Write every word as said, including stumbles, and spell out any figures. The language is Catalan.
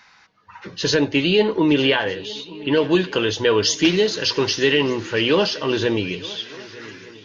Se sentirien humiliades, i no vull que les meues filles es consideren inferiors a les amigues.